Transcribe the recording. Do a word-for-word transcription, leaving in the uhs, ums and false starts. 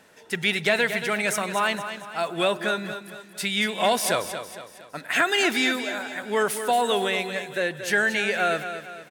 to be together. If you're joining us online, uh, welcome to you also. Um, how many of you uh, were following the journey of